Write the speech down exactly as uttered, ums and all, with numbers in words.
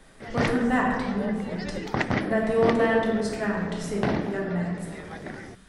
Welcome back to Milford, that the old lantern was drowned to save the young man's life.